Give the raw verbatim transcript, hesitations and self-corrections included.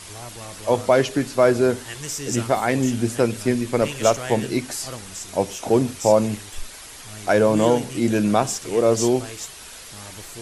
Auch beispielsweise die Vereine, die distanzieren sich von der Plattform X aufgrund von, I don't know, Elon Musk oder so.